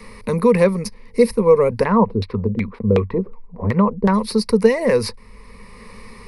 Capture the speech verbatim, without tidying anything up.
And good heavens, if there were a doubt as to the Duke's motive, why not doubts as to theirs?